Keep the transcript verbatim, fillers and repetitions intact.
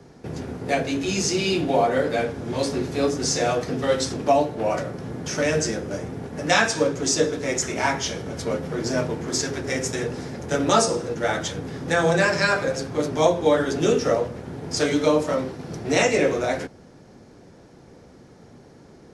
Now the E Z water that mostly fills the cell converts to bulk water transiently. And that's what precipitates the action. That's what, for example, precipitates the, the muscle contraction. Now when that happens, of course, bulk water is neutral, so you go from negative electric